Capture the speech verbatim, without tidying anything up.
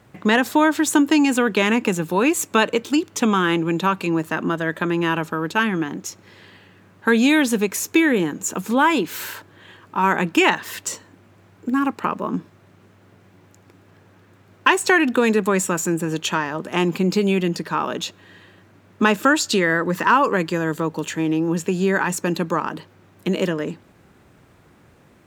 metaphor for something as organic as a voice, but it leaped to mind when talking with that mother coming out of her retirement. Her years of experience, of life, are a gift, not a problem. I started going to voice lessons as a child and continued into college. My first year without regular vocal training was the year I spent abroad in Italy.